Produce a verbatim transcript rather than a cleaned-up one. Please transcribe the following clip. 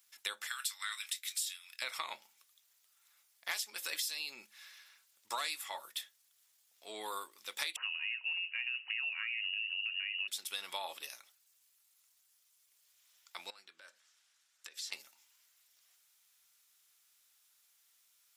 their parents allow them to consume at home. Ask them if they've seen Braveheart or The Patriot since been involved in. I'm willing to bet they've seen them.